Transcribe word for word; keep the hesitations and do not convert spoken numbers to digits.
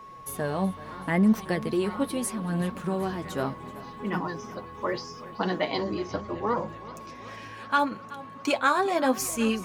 있어요. 많은 국가들이 호주의 상황을 부러워하죠. You know, is of course one of the envies of the world. Um, the island of Sea